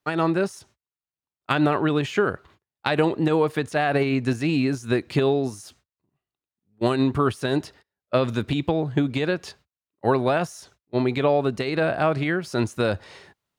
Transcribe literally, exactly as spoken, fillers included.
on this? I'm not really sure. I don't know if it's at a disease that kills one percent of the people who get it or less when we get all the data out here, since the